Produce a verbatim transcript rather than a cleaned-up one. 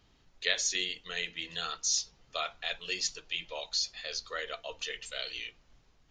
Gassy may be nuts, but at least the bebox has greater object value.